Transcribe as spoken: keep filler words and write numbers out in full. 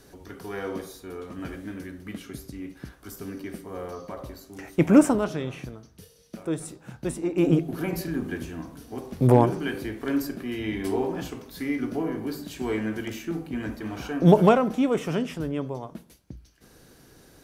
Приклеилась, на відміну від більшості представників партії «Свобода». І плюс вона жінка. То есть, то есть, і, і... Українці люблять жінок. От bon. люблять, і в принципі головне, щоб цієї любові вистачило і на Верещук, і на Тимошенко. Мэром Киева ще жінки не було.